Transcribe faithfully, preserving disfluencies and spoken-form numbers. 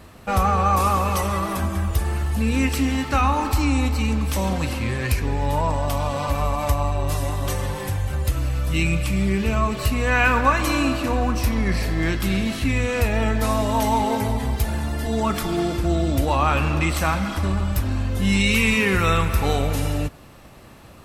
你知道几经风雪霜，凝聚了千万英雄志士的血肉，我出乎万里山河一人红。